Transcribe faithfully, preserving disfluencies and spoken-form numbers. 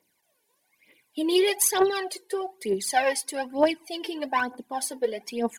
He needed someone to talk to so as to avoid thinking about the possibility of